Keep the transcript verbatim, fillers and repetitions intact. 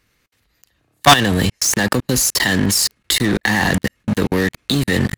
Finally, Snagglepuss tends to add the word even